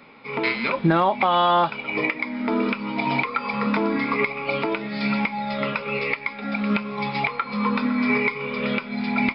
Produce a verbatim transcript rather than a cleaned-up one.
Nope. No, uh...